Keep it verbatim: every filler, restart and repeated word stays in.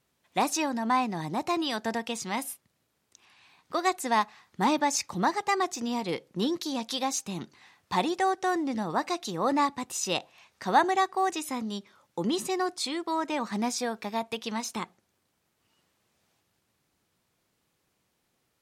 ラジオの前のあなたにお届けします。ごがつは前橋駒形町にある人気焼き菓子店パリドートンヌの若きオーナーパティシエ川村浩二さんにお店の厨房でお話を伺ってきました。